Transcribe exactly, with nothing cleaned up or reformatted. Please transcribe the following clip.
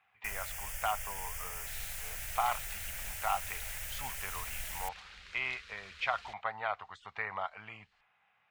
Avete ascoltato eh, parti di puntate sul terrorismo e eh, ci ha accompagnato questo tema lì